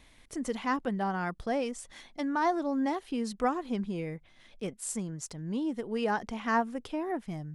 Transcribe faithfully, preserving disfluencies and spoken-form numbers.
since it happened on our place, and my little nephews brought him here. It seems to me that we ought to have the care of him."